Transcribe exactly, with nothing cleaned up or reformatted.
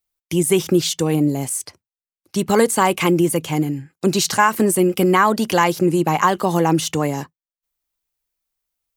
die sich nicht steuern lässt. Die Polizei kann diese kennen und die Strafen sind genau die gleichen wie bei Alkohol am Steuer.